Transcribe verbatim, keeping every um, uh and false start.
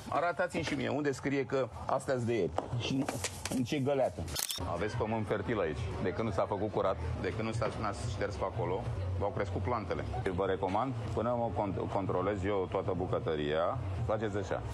Aratați-mi și mie unde scrie că astea-s de ieri și în ce găleată. Aveți pământ fertil aici. De când nu s-a făcut curat, de când nu s-a șters pe acolo, v-au crescut plantele. Vă recomand, până mă controlez eu toată bucătăria, faceți așa.